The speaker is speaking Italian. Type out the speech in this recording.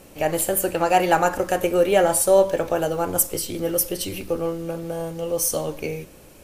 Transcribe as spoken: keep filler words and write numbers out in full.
Nel senso che magari la macro categoria la so, però poi la domanda speci- nello specifico non, non- non lo so che,